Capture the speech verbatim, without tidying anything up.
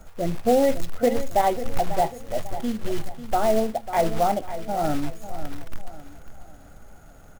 When Horace criticized Augustus, he used veiled, ironic terms.